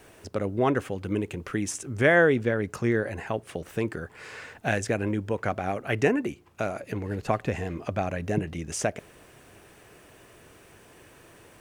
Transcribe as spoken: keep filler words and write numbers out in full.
but a wonderful Dominican priest, very, very clear and helpful thinker. Uh, he's got a new book about identity, uh, and we're going to talk to him about identity the second.